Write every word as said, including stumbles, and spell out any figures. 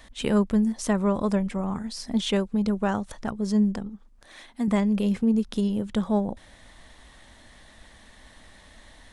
She opened several other drawers and showed me the wealth that was in them, and then gave me the key of the hole.